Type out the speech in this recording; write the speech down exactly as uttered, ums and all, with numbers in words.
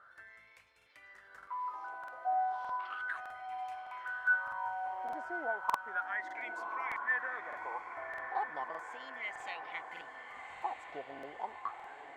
Did you see how happy that ice cream surprise made her, Gecko? I've never seen her so happy. That's given me an